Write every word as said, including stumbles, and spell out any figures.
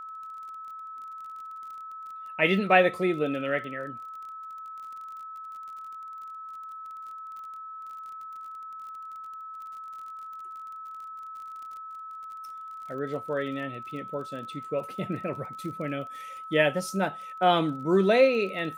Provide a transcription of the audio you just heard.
I didn't buy the Cleveland in the Wrecking Yard. Original four eighty-nine had peanut porks and a two twelve cam Metal Rock two point oh. Yeah, this is not um, Brulee and